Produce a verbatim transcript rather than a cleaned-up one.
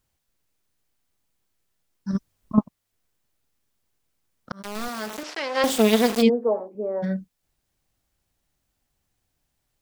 啊，这属于应该属于是惊悚片。